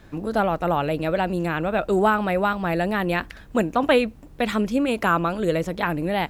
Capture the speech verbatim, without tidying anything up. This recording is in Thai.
กูตลอดตลอดอะไรเงี้ยเวลามีงานว่าแบบเออว่างไหมว่างไหมแล้วงานเนี้ยเหมือนต้องไปไปทำที่อเมริกามั้งหรืออะไรสักอย่างหนึ่งนี่แหละ